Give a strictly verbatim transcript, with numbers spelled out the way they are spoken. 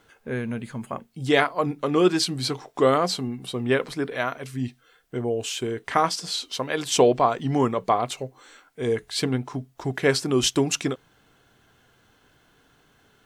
øh, når de kom frem. Ja, og, og noget af det, som vi så kunne gøre, som, som hjælper os lidt, er, at vi med vores øh, casters, som er lidt sårbare, Imoen og Bartor, øh, simpelthen kunne, kunne kaste noget Stoneskin